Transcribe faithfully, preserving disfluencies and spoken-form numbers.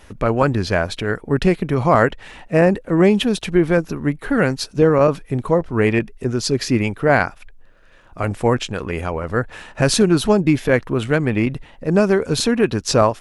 by one disaster were taken to heart, and arrangements to prevent the recurrence thereof incorporated in the succeeding craft. Unfortunately, however, as soon as one defect was remedied, another asserted itself,